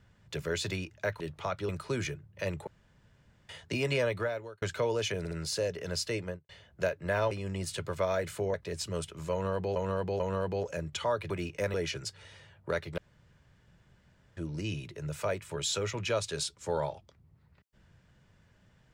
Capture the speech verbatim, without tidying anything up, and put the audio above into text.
diversity, equity, popular inclusion, end quote. The Indiana Grad Workers Coalition said in a statement that now the union needs to provide for its most vulnerable, vulnerable, vulnerable, and targeted equity and relations, recognize who lead in the fight for social justice for all.